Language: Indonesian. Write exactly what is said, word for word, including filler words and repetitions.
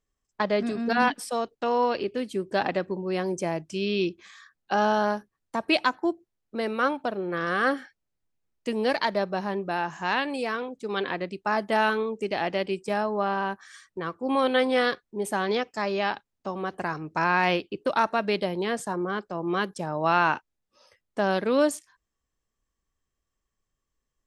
Ada juga Mm-mm. soto, itu juga ada bumbu yang jadi. Eh, tapi aku memang pernah dengar ada bahan-bahan yang cuman ada di Padang, tidak ada di Jawa. Nah, aku mau nanya, misalnya kayak tomat rampai, itu apa bedanya sama tomat Jawa? Terus